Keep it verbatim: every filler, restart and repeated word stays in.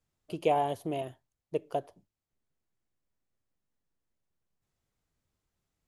कि क्या है इसमें है दिक्कत।